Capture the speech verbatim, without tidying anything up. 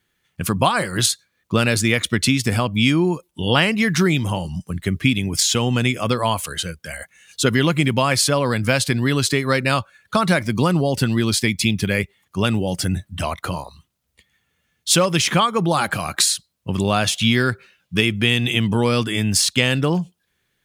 And for buyers, Glenn has the expertise to help you land your dream home when competing with so many other offers out there. So if you're looking to buy, sell, or invest in real estate right now, contact the Glenn Walton Real Estate Team today, glenn walton dot com. So the Chicago Blackhawks, over the last year, they've been embroiled in scandal.